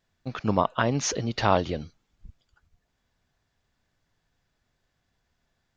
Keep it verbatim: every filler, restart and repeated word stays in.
Nummer eins in Italien.